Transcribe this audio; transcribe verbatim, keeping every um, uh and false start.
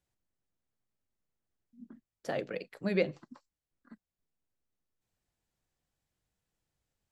Tie break. Muy bien.